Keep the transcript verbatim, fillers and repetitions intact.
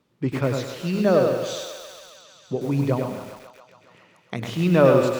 because he knows what we don't know. And he knows